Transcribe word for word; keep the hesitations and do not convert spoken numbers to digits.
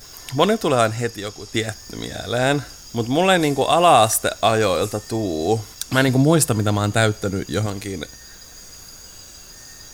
Moni tulee aina heti joku tietty mieleen, mutta mulle ei niinku ala-asteajoilta tuu. Mä en niinku muista, mitä mä oon täyttänyt johonkin